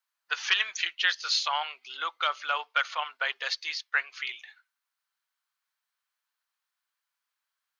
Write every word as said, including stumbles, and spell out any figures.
The film features the song "Look of Love" performed by Dusty Springfield.